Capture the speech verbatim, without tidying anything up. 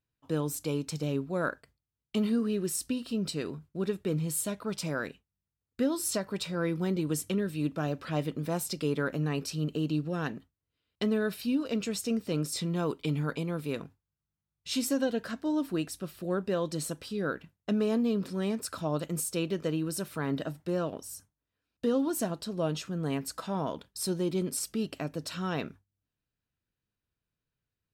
Bill's day-to-day work, and who he was speaking to would have been his secretary. Bill's secretary, Wendy, was interviewed by a private investigator in nineteen eighty-one, and there are a few interesting things to note in her interview. She said that a couple of weeks before Bill disappeared, a man named Lance called and stated that he was a friend of Bill's. Bill was out to lunch when Lance called, so they didn't speak at the time.